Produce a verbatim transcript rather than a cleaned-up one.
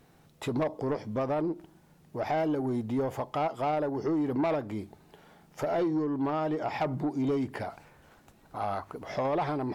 timo qurux badan waxaa la weydiiyo faqaala wuxuu yiri malagi fa ayul mali ahabbu ilayka xoolahana